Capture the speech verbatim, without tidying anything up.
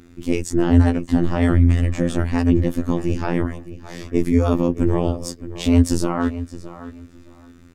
Gates nine out of ten hiring managers are having difficulty hiring. If you have open roles, chances are